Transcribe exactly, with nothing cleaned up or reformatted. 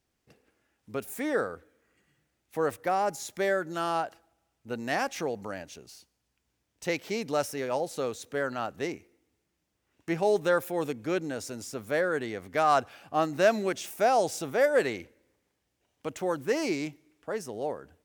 But fear, for if God spared not the natural branches, take heed lest he also spare not thee. Behold therefore the goodness and severity of God. On them which fell severity, but toward thee, praise the Lord,